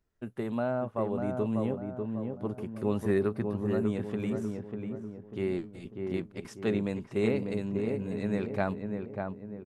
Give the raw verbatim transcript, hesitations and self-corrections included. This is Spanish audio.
El tema favorito mío, porque considero que tuve una niñez feliz, que, que experimenté en, en, en el campo, en el campo.